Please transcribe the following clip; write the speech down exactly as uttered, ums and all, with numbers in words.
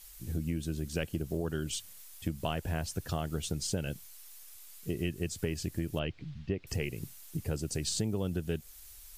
who uses executive orders to bypass the Congress and Senate. It, it's basically like dictating, because it's a single individual